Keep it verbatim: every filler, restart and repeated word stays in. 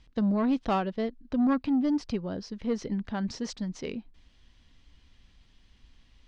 The more he thought of it, the more convinced he was of his inconsistency.